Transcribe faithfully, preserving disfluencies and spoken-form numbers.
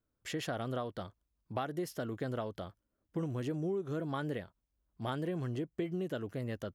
शारांत रावतां, बार्देस तालुक्यांत रावतां, पूण म्हजें मूळ घर मांद्र्यां. मांद्रें म्हणजे पेडणे तालुक्यांत येता तें